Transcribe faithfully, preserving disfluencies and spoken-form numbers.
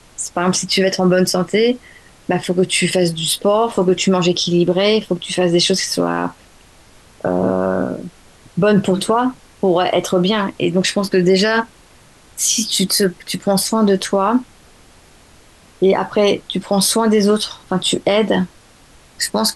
C'est, par exemple, si tu veux être en bonne santé, bah, faut que tu fasses du sport, faut que tu manges équilibré, il faut que tu fasses des choses qui soient euh, bonnes pour toi, pour être bien. Et donc, je pense que déjà, si tu, te, tu prends soin de toi, et après, tu prends soin des autres, enfin, tu aides, je pense